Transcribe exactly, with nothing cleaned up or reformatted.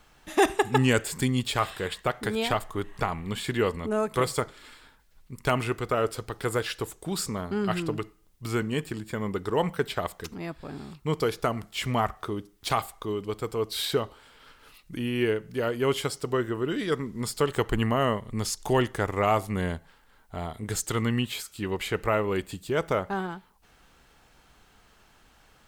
Нет, ты не чавкаешь так, как Нет. чавкают там. Ну, серьезно. Ну, просто там же пытаются показать, что вкусно, угу. а чтобы заметили, тебе надо громко чавкать. Я понял. Ну, то есть там чмаркают, чавкают, вот это вот все. И я, я вот сейчас с тобой говорю, и я настолько понимаю, насколько разные а, гастрономические вообще правила этикета. Ага.